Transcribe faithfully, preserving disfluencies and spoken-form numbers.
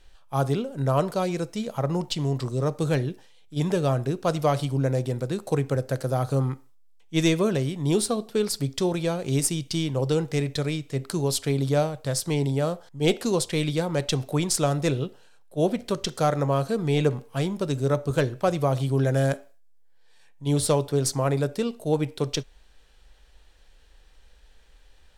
அதில் நான்காயிரத்தி அறுநூற்றி மூன்று இறப்புகள் இந்த ஆண்டு பதிவாகியுள்ளன என்பது குறிப்பிடத்தக்கதாகும். இதேவேளை new south Wales, Victoria, ACT, northern territory, தெற்கு ஆஸ்திரேலியா, டஸ்மேனியா, மேற்கு ஆஸ்திரேலியா மற்றும் குயின்ஸ்லாந்தில் கோவிட் தொற்று காரணமாக மேலும் ஐம்பது இறப்புகள் பதிவாகியுள்ளன. நியூ சவுத் வேல்ஸ் மாநிலத்தில் கோவிட் தொற்று